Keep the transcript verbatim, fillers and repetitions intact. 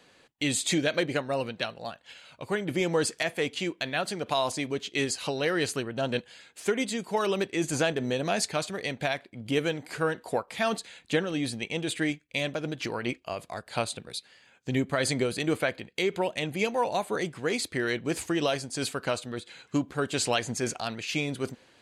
is too. That might become relevant down the line. According to VMware's F A Q announcing the policy, which is hilariously redundant, thirty-two core limit is designed to minimize customer impact given current core counts, generally used in the industry and by the majority of our customers. The new pricing goes into effect in April, and VMware will offer a grace period with free licenses for customers who purchase licenses on machines with